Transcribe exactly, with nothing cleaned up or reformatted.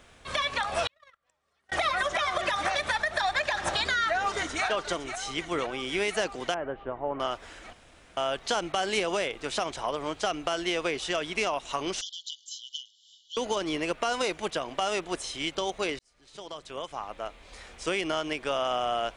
要整齐不容易，因为在古代的时候呢，呃，站班列位就上朝的时候，站班列位是要一定要横竖整齐。如果你那个班位不整、班位不齐，都会受到责罚的。所以呢，那个